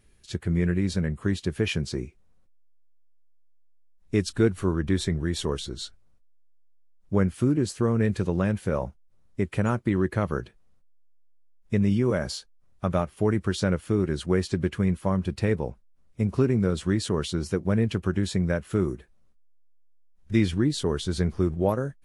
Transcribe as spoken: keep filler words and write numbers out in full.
to communities and increased efficiency. It's good for reducing resources. When food is thrown into the landfill, it cannot be recovered. In the U S, about forty percent of food is wasted between farm to table, including those resources that went into producing that food. These resources include water,